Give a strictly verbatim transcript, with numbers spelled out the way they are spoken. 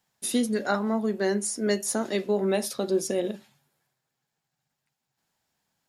Fils de Armand Rubens, médecin et bourgmestre de Zele.